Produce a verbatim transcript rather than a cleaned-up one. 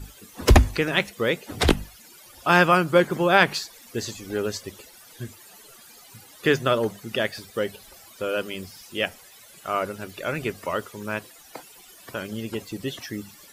Can an axe break? I have an unbreakable axe! This is realistic. Because not all axes break. So that means, yeah. Oh, I don't have, I don't get bark from that. So I need to get to this tree.